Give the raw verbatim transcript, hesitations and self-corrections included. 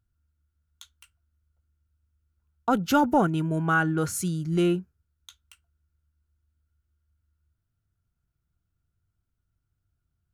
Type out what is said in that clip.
Ọjọ́bọ̀ ni mo máa lọ sí ilé.